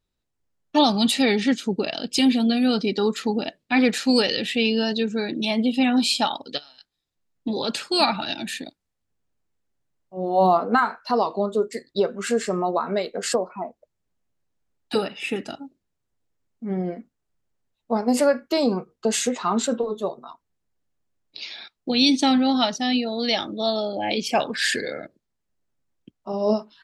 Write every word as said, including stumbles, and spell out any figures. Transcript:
她老公确实是出轨了，精神跟肉体都出轨，而且出轨的是一个就是年纪非常小的模特儿，好像是。哦，那她老公就这也不是什么完美的受害人。对，是的。嗯，哇，那这个电影的时长是多久呢？我印象中好像有两个来小时。哦，